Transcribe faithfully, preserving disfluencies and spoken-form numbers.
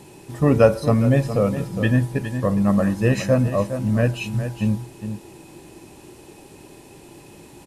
True that some methods benefit from normalization of image in